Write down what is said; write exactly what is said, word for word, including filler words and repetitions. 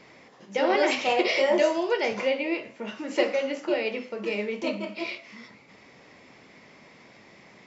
that one I the moment I graduate from secondary school I already forget everything